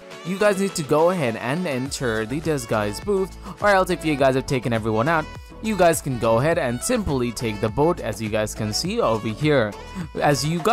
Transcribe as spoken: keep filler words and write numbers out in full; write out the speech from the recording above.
You guys need to go ahead and enter the disguise booth, or else if you guys have taken everyone out, you guys can go ahead and simply take the boat, as you guys can see over here. As you guys